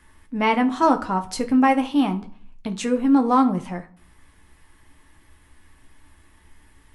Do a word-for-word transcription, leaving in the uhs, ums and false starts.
Madame Holikov took him by the hand and drew him along with her.